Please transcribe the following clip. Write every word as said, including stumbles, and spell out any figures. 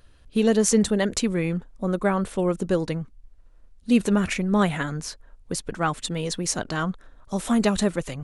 He led us into an empty room on the ground floor of the building. "Leave the matter in my hands," whispered Ralph to me as we sat down. "I'll find out everything."